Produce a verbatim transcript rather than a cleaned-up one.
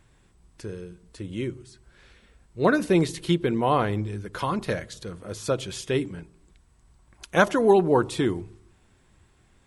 to to use. One of the things to keep in mind is the context of, of such a statement. After World War Two,